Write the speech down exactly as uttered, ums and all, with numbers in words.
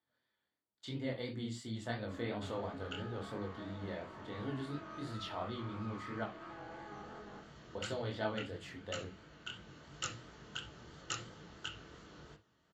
今天 A、B、C 三个费用收完之后，你就收个 D、E、F， 简单说就是一直巧立名目去让我身为消费者取得